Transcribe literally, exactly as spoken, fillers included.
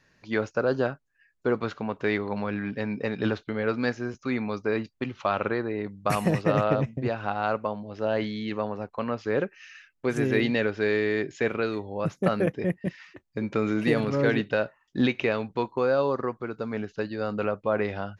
que iba a estar allá, pero pues como te digo, como el- en, en- en los primeros meses estuvimos de despilfarre, de vamos a viajar, vamos a ir, vamos a conocer, pues ese Sí, dinero se, se redujo bastante. Entonces qué digamos que rollo. ahorita le queda un poco de ahorro, pero también le está ayudando a la pareja